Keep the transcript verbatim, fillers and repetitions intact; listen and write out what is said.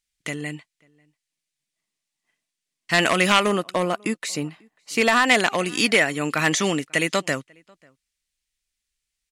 Hän oli halunnut olla yksin, sillä hänellä oli idea, jonka hän suunnitteli toteuttaa.